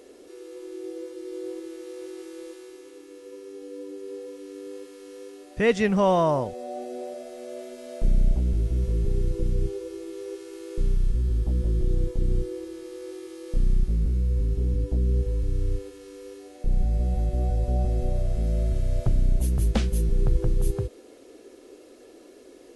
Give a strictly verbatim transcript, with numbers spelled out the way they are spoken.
Pigeonhole.